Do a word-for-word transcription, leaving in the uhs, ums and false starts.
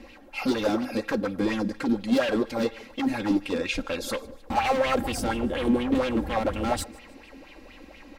xilligan wixii ka dambeeyay dekadu diyaar u tahay in habeenkii ay shaqeyso. Waxaa arkaysan inay ku aragnaa